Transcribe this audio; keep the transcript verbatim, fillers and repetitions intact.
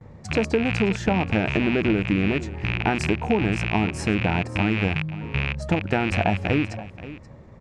It's just a little sharper in the middle of the image, and the corners aren't so bad either. Stop down to F eight.